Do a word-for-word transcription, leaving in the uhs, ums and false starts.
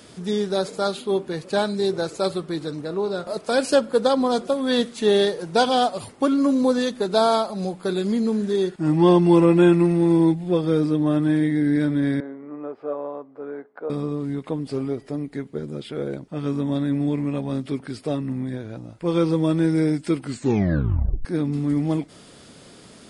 دي د تاسو پہچان دي د تاسو پیژنګلو ده. طاهر صاحب کدا مراتب وي چې دغه خپل نوم مو دي کدا مکلمی نوم دي؟ ما مورنه نوم په زمانه یعنی یو کم څلوېښتم کې پیدا شوی یم. هغه زمانې مور مې را باندې ترکستان نوم یې ایښی ده. په هغه زمانې د ترکستان یو ملک